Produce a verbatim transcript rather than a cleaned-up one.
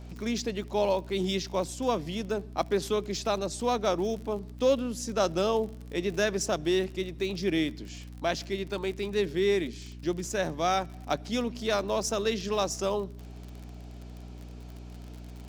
ciclista de coloca em risco a sua vida, a pessoa que está na sua garupa. Todo cidadão, ele deve saber que ele tem direitos, mas que ele também tem deveres de observar aquilo que a nossa legislação